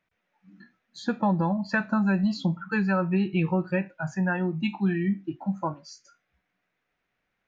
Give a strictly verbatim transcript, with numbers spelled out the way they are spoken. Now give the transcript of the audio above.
Cependant, certains avis sont plus réservés et regrettent un scénario décousu et conformiste.